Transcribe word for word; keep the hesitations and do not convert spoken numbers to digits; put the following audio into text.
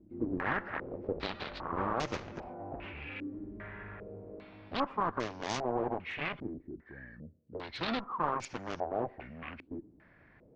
What? That's like a long-awaited championship game. The Return of Christ and Revelation is the